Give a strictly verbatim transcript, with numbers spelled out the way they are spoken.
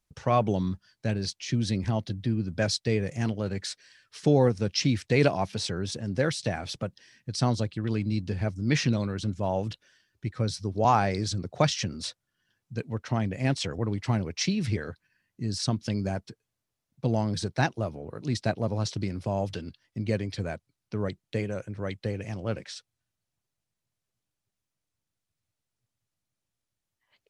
problem that is choosing how to do the best data analytics for the chief data officers and their staffs. But it sounds like you really need to have the mission owners involved, because the whys and the questions that we're trying to answer, what are we trying to achieve here, is something that belongs at that level, or at least that level has to be involved in, in getting to that, the right data and right data analytics.